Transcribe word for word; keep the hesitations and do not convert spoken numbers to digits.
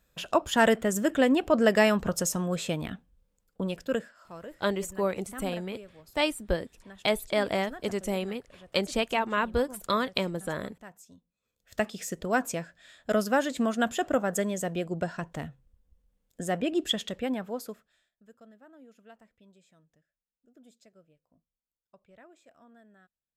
Obszary te zwykle nie podlegają procesom łysienia. U niektórych chorych underscore entertainment, Facebook, S L F Entertainment, and check out my books on Amazon. W takich sytuacjach rozważyć można przeprowadzenie zabiegu B H T. Zabiegi przeszczepiania włosów wykonywano już w latach pięćdziesiątych dwudziestego wieku. Opierały się one na